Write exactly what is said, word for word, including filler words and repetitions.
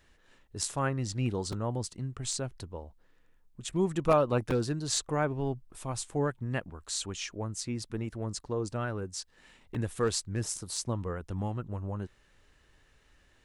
as fine as needles and almost imperceptible, which moved about like those indescribable phosphoric networks which one sees beneath one's closed eyelids in the first mists of slumber at the moment when one is